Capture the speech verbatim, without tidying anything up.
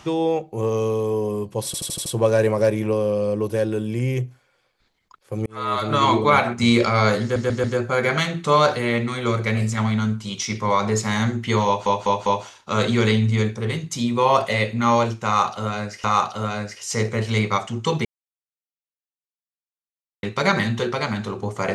eh, posso, posso pagare magari lo- l'hotel lì? Fammi, Uh, fammi no, capire un attimo. guardi, uh, il, il- il- il pagamento eh, noi lo organizziamo in anticipo, ad esempio, uh, io le invio il preventivo e una volta uh, che, uh, se per lei va tutto bene il pagamento, il pagamento lo può fare